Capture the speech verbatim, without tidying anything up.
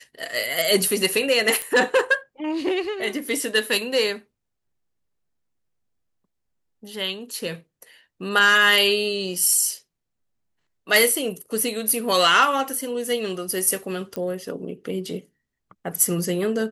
É, é difícil defender, né? É difícil defender. Gente. Mas. Mas assim, conseguiu desenrolar ou ela tá sem luz ainda? Não sei se você comentou, se eu me perdi. Ela tá sem luz ainda?